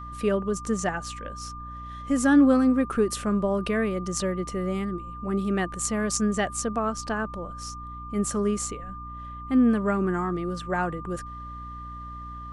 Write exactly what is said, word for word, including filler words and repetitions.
field was disastrous. His unwilling recruits from Bulgaria deserted to the enemy when he met the Saracens at Sebastopolis in Cilicia, and the Roman army was routed with